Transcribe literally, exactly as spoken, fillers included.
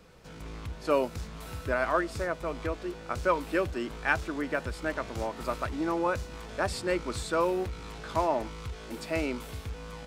So, did I already say I felt guilty? I felt guilty after we got the snake off the wall because I thought, you know what? That snake was so calm and tame.